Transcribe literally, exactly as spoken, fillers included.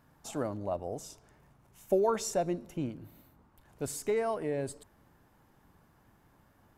testosterone levels, four seventeen. The scale is